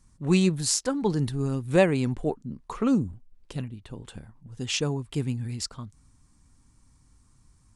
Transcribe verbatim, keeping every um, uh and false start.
"We've stumbled into a very important clue," Kennedy told her, with a show of giving her his confidence.